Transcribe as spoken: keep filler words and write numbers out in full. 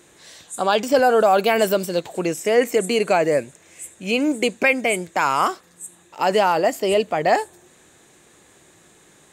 multi செல்லரோட organisms இருக்கக்கூடிய cells எப்படி இருக்காது, இன்டிபெண்ட்டாக அதால் செயல்பட